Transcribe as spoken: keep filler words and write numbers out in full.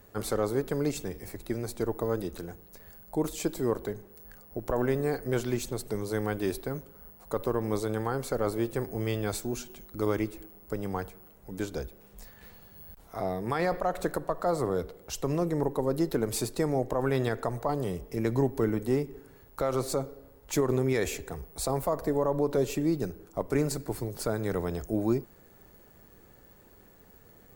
Занимаемся развитием личной эффективности руководителя. Курс четвертый. Управление межличностным взаимодействием, в котором мы занимаемся развитием умения слушать, говорить, понимать, убеждать. Моя практика показывает, что многим руководителям система управления компанией или группой людей кажется черным ящиком. Сам факт его работы очевиден, а принципы функционирования, увы,